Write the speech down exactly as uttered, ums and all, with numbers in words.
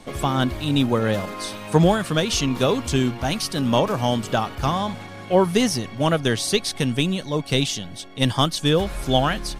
find anywhere else. For more information, go to bankston motorhomes dot com or visit one of their six convenient locations in Huntsville, Florence,